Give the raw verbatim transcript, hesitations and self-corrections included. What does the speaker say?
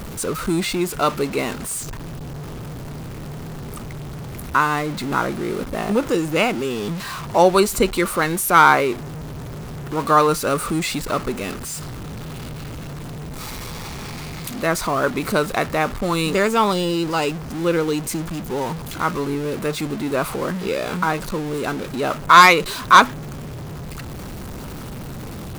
of who she's up against. I do not agree with that. What does that mean? Always take your friend's side regardless of who she's up against. That's hard, because at that point there's only like literally two people, I believe it, that you would do that for. Yeah, I totally under yep I I